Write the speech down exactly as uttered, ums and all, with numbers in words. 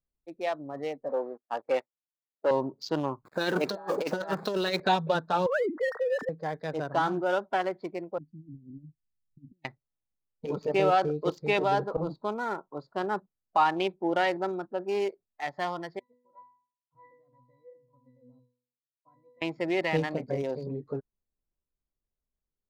देखिए आप मज़े करोगे खा के। तो सुनो फिर एक तो एक फिर तो लाइक आप बताओ क्या-क्या एक करना काम है? करो पहले चिकन को ठीक है। ठीक है उसके भाई, बाद ठीक है, उसके ठीक है, बाद बिल्कुल। उसको ना उसका ना पानी पूरा एकदम मतलब कि ऐसा होना चाहिए कहीं से भी रहना ठीक है नहीं भाई, चाहिए ठीक उसमें। बिल्कुल।